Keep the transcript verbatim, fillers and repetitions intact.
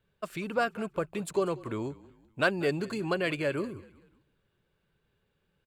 ఫీడ్బ్యాక్ను పట్టించుకోనప్పుడు నన్నెందుకు ఇమ్మని అడిగారు?